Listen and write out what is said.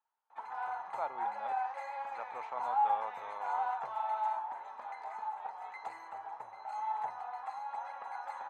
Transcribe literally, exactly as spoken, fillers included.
paru innych zaproszono do, do